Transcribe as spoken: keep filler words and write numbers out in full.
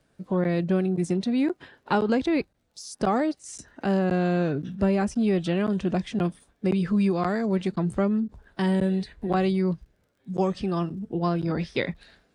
for uh, joining this interview. I would like to start uh, by asking you a general introduction of maybe who you are, where do you come from, and what are you working on while you're here?